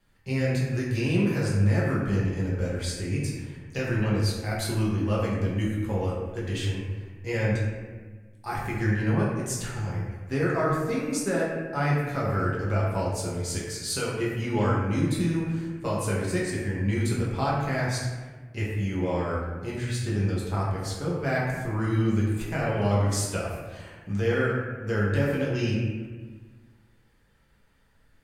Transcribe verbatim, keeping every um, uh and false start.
And the game has never been in a better state. Everyone is absolutely loving the Nuka-Cola edition. And I figured, you know what, it's time. There are things that I've covered about Fallout seventy-six. So if you are new to Fallout seventy-six, if you're new to the podcast, if you are interested in those topics, go back through the catalog of stuff. There, there are definitely